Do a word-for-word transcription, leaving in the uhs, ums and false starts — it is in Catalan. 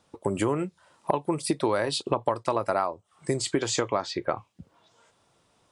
El conjunt el constitueix la porta lateral, d'inspiració clàssica.